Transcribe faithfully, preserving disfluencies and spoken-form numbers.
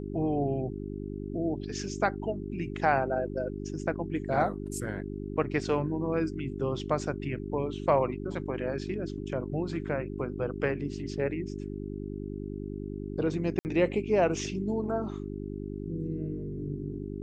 Uh, uh, esa está complicada, la verdad. Esa está complicada Claro, sí. porque son uno de mis dos pasatiempos favoritos, se podría decir, escuchar música y pues ver pelis y series. Pero si me tendría que quedar sin una,